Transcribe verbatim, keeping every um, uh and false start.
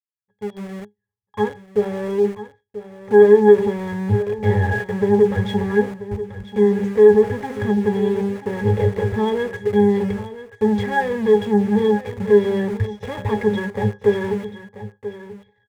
and hot stove, television, and there's a bunch more. And they work with these companies where they get their products, and in turn they can make the care packages that they